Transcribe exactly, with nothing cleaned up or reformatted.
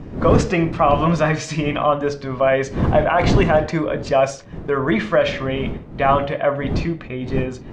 ghosting problems I've seen on this device. I've actually had to adjust the refresh rate down to every two pages.